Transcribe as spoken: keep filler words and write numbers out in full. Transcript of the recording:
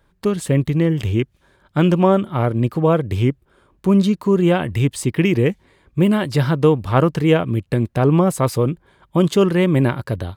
ᱩᱛᱛᱚᱨ ᱥᱮᱱᱴᱤᱱᱮᱞ ᱰᱷᱤᱯ, ᱟᱱᱫᱟᱢᱟᱱ ᱟᱨ ᱱᱤᱠᱳᱵᱚᱨ ᱰᱷᱤᱯ ᱯᱩᱸᱡᱤ ᱠᱚ ᱨᱮᱭᱟᱜ ᱰᱷᱤᱯ ᱥᱤᱠᱲᱤ ᱨᱮ ᱢᱮᱱᱟᱜ ᱡᱟᱦᱟᱸ ᱫᱚ ᱵᱷᱟᱨᱚᱛ ᱨᱮᱭᱟᱜ ᱢᱤᱫᱴᱟᱝ ᱛᱟᱞᱢᱟ ᱥᱟᱥᱚᱱ ᱚᱧᱪᱚᱞ ᱨᱮ ᱢᱮᱱᱟᱜ ᱟᱠᱟᱫᱟ ᱾